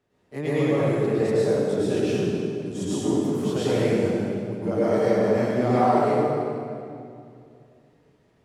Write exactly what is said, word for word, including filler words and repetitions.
Anybody that takes that position is stupid for saying we've got to have an M B I.